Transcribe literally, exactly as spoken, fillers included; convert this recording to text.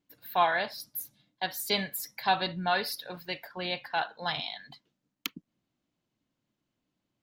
forests have since covered most of the clear-cut land.